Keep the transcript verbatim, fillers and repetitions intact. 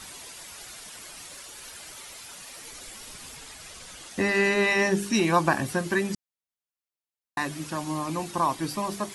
Eh, sì, vabbè, sempre in eh, diciamo, non proprio. Sono stato